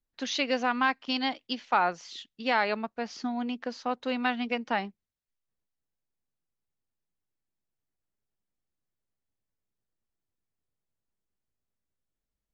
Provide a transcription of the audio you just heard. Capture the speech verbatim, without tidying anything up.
Tu chegas à máquina e fazes. E ah, é uma peça única, só tu e mais ninguém tem.